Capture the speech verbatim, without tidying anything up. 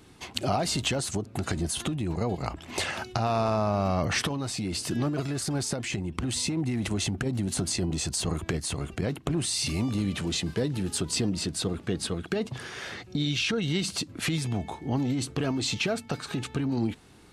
А сейчас вот, наконец, в студии. Ура-ура. А, что у нас есть? Номер для смс-сообщений. Плюс семь девятьсот восемьдесят пять девятьсот семьдесят сорок пять сорок пять. Плюс семь девятьсот восемьдесят пять девятьсот семьдесят сорок пять сорок пять. И еще есть Facebook. Он есть прямо сейчас, так сказать, в прямом эфире.